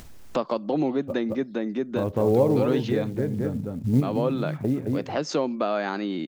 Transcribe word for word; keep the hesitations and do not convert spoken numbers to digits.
تقدموا جدا جدا جدا في تطوروا التكنولوجيا. جدا جدا. ما بقول لك حقيقي. وتحسهم بقى يعني